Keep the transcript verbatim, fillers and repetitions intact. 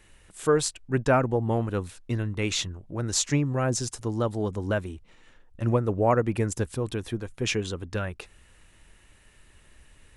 First redoubtable moment of inundation, when the stream rises to the level of the levee, and when the water begins to filter through the fissures of a dike.